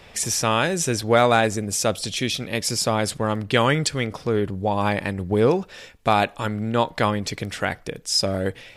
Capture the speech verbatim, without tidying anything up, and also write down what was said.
exercise, as well as in the substitution exercise, where I'm going to include Y and will, but I'm not going to contract it. So